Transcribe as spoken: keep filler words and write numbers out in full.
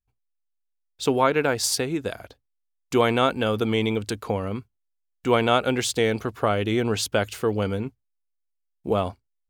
So why did I say that? Do I not know the meaning of decorum? Do I not understand propriety and respect for women? Well,